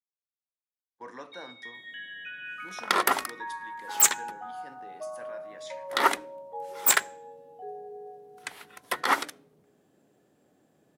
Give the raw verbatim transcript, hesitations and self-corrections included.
Por lo tanto, no es un motivo de explicación del origen de esta radiación.